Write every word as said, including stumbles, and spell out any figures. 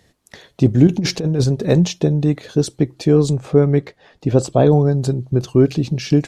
Die Blütenstände sind endständig, rispentirsenförmig, die Verzweigungen sind mit rötlichen, schildförmigen